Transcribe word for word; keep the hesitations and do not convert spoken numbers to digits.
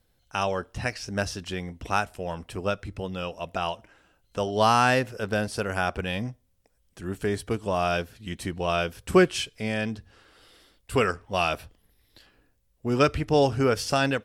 our text messaging platform to let people know about the live events that are happening through Facebook Live, YouTube Live, Twitch, and Twitter Live. We let people who have signed up